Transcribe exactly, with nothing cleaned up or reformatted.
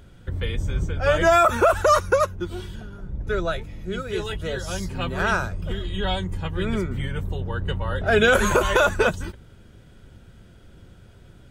faces. And I like, know. They're like, who you feel is like this you're uncovering, snack? You're, you're uncovering mm. this beautiful work of art. I know.